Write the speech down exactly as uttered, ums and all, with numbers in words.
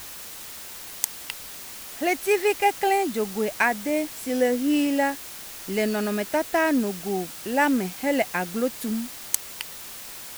Hletivi kekle jogwe ade si le ɣi la le nɔnɔmetata nogo la me hele aglo tum.